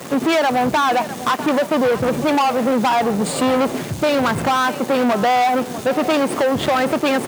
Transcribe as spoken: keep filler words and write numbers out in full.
inteira montada, aqui você deixa, você tem móveis em vários estilos, tem o mais clássico, tem o moderno, você tem os colchões, você tem as